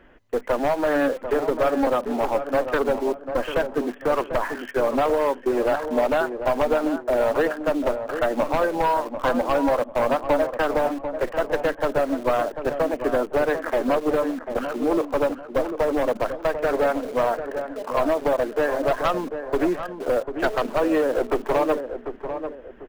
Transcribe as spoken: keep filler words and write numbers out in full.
که تمام گرد بر ما را محاصره کرده بود و شکل بسیار وحشیانه و بی‌رحمانه آمدن ریختن به خیمه های ما، خیمه های ما را خانه خانه کردن، تکه تکه کردن و کسانی که در زیر خیمه بودن به شمول خودم دستای ما را بسته کردن و خانه بارگزه و هم پلیس کفنهای دکتران